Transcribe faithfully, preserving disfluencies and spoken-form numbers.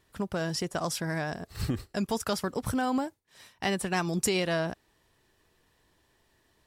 knoppen zitten als er uh, een podcast wordt opgenomen. En het daarna monteren.